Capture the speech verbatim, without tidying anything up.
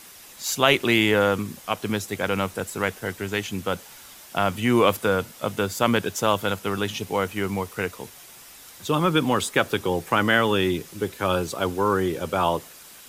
slightly um, optimistic, I don't know if that's the right characterization, but uh, view of the of the summit itself and of the relationship, or if you're more critical? So I'm a bit more skeptical, primarily because I worry about